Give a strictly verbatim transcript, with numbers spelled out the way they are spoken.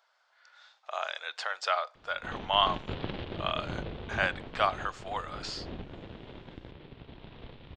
Uh, and it turns out that her mom uh, had got her for us.